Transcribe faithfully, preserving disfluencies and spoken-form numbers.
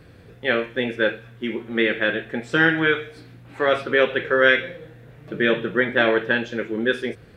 you know, things that he may have had a concern with for us to be able to correct, to be able to bring to our attention if we're missing